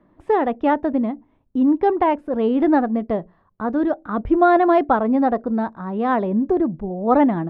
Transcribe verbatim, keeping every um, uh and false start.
Tax അടയ്ക്കാത്തതിന് income tax raid നടന്നിട്ട് അതൊരു അഭിമാനമായി പറഞ്ഞു നടക്കുന്ന അയാൾ എന്തൊരു ബോറനാണ്.